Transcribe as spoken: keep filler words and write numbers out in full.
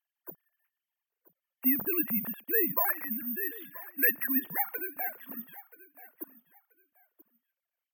The ability displayed by him in this led to his rapid advancement.